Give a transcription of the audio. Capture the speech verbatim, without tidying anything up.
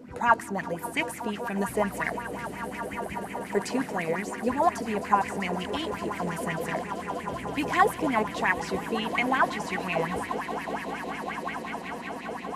approximately six feet from the sensor. For two players, you want to be approximately eight feet from the sensor, because Kinect tracks your feet and not just your hands.